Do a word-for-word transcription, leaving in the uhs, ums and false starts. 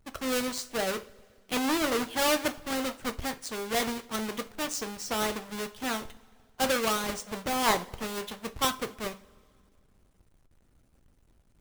to clear his throat, and nearly held the point of her pencil ready on the depressing side of the account, otherwise the bad page of the pocketbook.